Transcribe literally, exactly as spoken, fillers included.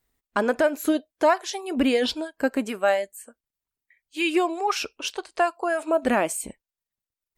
Она танцует так же небрежно, как одевается. Ее муж что-то такое в Мадрасе.